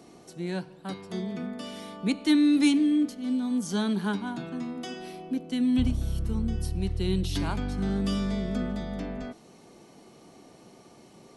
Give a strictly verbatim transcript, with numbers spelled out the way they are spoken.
wir hatten, mit dem Wind in unseren Haaren, mit dem Licht und mit den Schatten.